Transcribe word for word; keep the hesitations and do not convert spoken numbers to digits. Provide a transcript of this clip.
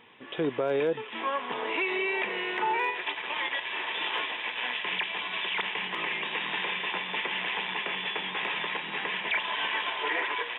Too bad.